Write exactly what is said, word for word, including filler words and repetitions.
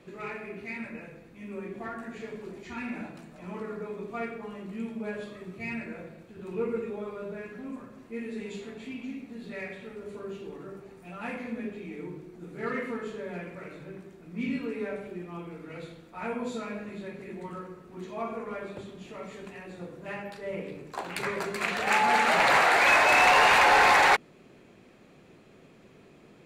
driving Canada into a partnership with China in order to build a pipeline due west in Canada to deliver the oil at Vancouver. It is a strategic disaster of the first order, and I commit to you, the very first day I'm president, immediately after the inaugural address, I will sign an executive order which authorizes construction as of that day.